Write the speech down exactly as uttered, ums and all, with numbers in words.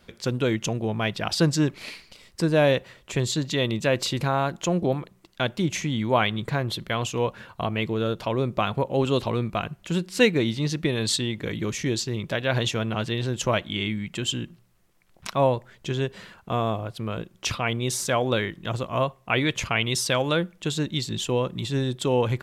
针对于中国卖家，甚至这在全世界你在其他中国呃、地区以外，你看比方说、呃、美国的讨论版或欧洲的讨论版，就是这个已经是变成是一个有趣的事情，大家很喜欢拿这件事出来揶揄，就是哦，就是呃，什么 Chinese seller， 然后说哦 ，Are you a Chinese seller？ 就是意思说你是做黑